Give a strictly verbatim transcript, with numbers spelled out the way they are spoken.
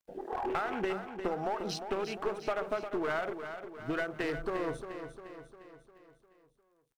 Ande tomó históricos para facturar durante estos